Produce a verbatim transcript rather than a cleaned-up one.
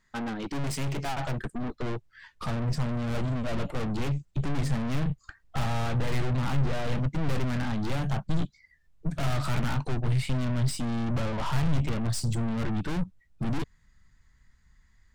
Nah itu biasanya kita akan ketemu tuh. Kalau misalnya lagi nggak ada project, itu biasanya uh, dari rumah aja, yang penting dari mana aja. Tapi uh, karena aku posisinya masih bawahan gitu ya, masih junior gitu, jadi